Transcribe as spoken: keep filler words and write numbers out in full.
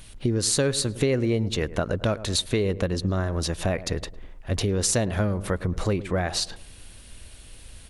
He was so severely injured that the doctors feared that his mind was affected, and he was sent home for complete rest.